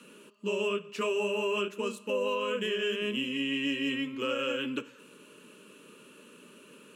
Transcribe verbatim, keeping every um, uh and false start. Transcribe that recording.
Lord George was born in England.